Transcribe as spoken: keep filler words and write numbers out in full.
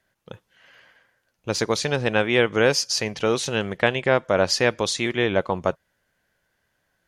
Las ecuaciones de Navier-Bresse se introducen en mecánica para sea posible la compatibilidad.